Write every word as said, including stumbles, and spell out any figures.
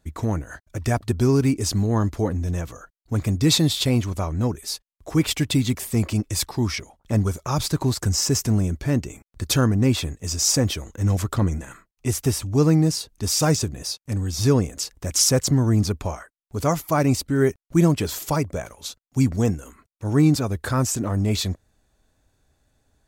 corner, adaptability is more important than ever. When conditions change without notice, quick strategic thinking is crucial. And with obstacles consistently impending, determination is essential in overcoming them. It's this willingness, decisiveness, and resilience that sets Marines apart. With our fighting spirit, we don't just fight battles, we win them. Marines are the constant our nation